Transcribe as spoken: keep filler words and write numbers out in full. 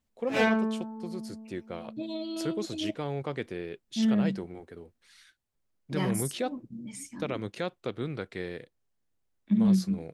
これもまたちょっとずつっていうか、それこそ時間をかけてしかないと思うけど、うん、でも向き合ったら向き合った分だけ、うん、まあその